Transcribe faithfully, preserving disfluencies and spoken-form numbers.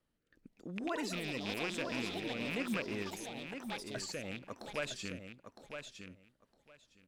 What is an enigma? What does that mean? An enigma is, enigma is a saying, a question, a question, a question.